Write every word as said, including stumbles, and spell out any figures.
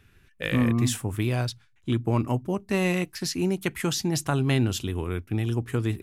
ε, mm. της φοβίας. Λοιπόν, οπότε ξέρεις, είναι και πιο συναισθαλμένος λίγο, είναι λίγο πιο